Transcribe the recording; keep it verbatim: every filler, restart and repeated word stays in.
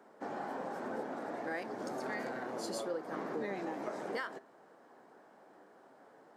Right? It's, very, it's just really kind of cool. Very nice. Yeah.